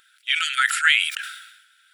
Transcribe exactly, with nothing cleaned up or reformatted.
You know, my friend,